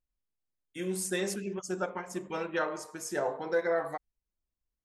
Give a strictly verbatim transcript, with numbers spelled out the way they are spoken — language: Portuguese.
E o senso de você estar participando de algo especial. Quando é gravado,